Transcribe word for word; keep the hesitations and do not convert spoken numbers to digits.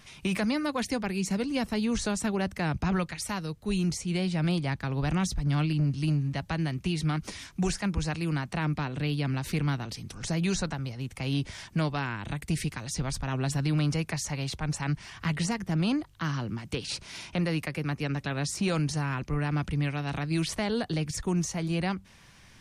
I canviant de qüestió, perquè Isabel Díaz Ayuso ha assegurat que Pablo Casado coincideix amb ella, que el govern espanyol i l'independentisme busquen posar-li una trampa al rei amb la firma dels indults. Ayuso també ha dit que ahir no va rectificar les seves paraules de diumenge i que segueix pensant exactament el mateix. Hem de dir que aquest matí en declaracions al programa Primera Hora de Ràdio Estel, l'exconsellera